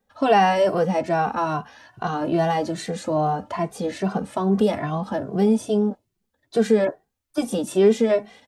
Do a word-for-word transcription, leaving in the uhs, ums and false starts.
后来我才知道啊啊，原来就是说它其实是很方便，然后很温馨，就是自己其实是